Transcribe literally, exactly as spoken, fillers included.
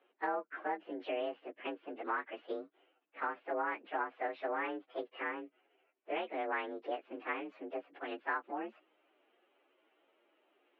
Oh, clubs injurious to Princeton democracy. Cost a lot, draw social lines, take time. The regular line you get sometimes from disappointed sophomores.